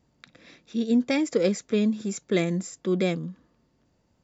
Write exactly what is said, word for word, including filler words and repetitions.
he intends to explain his plans to them